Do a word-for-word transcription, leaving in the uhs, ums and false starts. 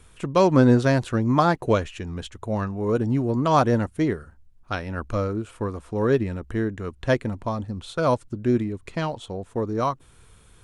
Mister Bowman is answering my question, Mister Cornwood, and you will not interfere, I interposed, for the Floridian appeared to have taken upon himself the duty of counsel for the Oxford.